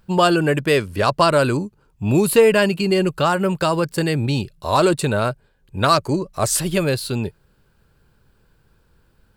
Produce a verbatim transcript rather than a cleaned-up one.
కుటుంబాలు నడిపే వ్యాపారాలు మూసేయడానికి నేను కారణం కావచ్చనే మీ ఆలోచన నాకు అసహ్యమేస్తుంది.